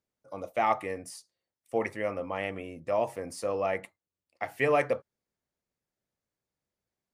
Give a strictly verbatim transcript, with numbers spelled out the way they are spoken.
on the Falcons, forty-three on the Miami Dolphins. So like, I feel like the